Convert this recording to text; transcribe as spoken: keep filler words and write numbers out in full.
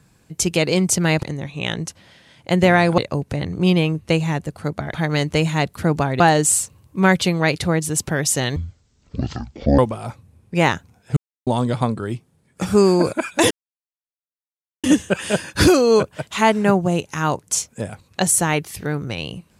to get into my in their hand. And there I was open, meaning they had the crowbar apartment. They had crowbar. Was marching right towards this person. With a crowbar. Yeah. Who longer hungry. Who who had no way out. Yeah. Aside through me.